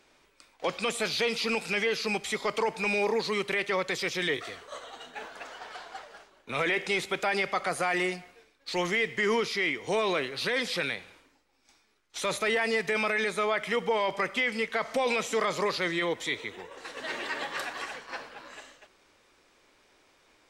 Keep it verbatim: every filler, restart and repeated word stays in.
относят женщину к новейшему психотропному оружию третьего тысячелетия. Многолетние испытания показали, что вид бегущей голой женщины в состоянии деморализовать любого противника, полностью разрушив его психику.